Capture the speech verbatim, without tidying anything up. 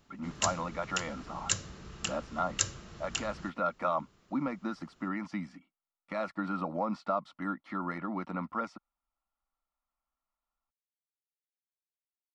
and you finally got your hands on. That's nice. At Caskers dot com, we make this experience easy. Caskers is a one-stop spirit curator with an impressive